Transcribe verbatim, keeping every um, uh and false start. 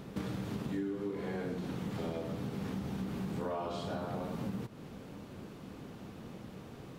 You and uh, Faraz Sapla.